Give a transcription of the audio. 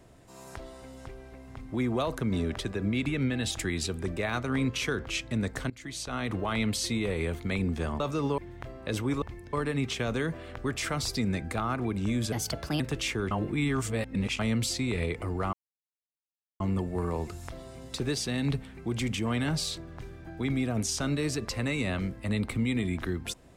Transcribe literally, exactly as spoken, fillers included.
We welcome you to the media ministries of the Gathering Church in the Countryside Y M C A of Mainville. Love the Lord. As we love the Lord and each other, we're trusting that God would use us to plant the church we are in Y M C A around the world. To this end, would you join us? We meet on Sundays at ten a.m. and in community groups.